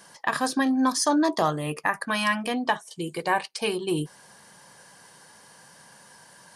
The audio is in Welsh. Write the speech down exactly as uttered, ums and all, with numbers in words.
Achos mae'n noson Nadolig ac mae angen dathlu gyda'r teulu.